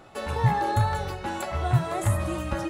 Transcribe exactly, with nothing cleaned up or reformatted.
Pasti